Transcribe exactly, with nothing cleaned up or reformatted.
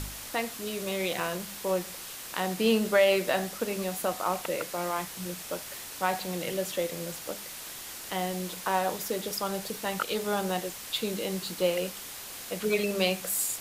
Thank you, Mary-Anne, for um, being brave and putting yourself out there by writing this book, writing and illustrating this book. And I also just wanted to thank everyone that has tuned in today. It really makes